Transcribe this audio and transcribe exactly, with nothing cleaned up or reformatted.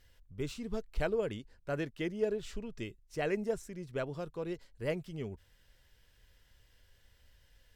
বেশিরভাগ খেলোয়াড়ই তাদের কেরিয়ারের শুরুতে চ্যালেঞ্জার সিরিজ ব্যবহার করে র‍্যাঙ্কিংয়ে উঠতে।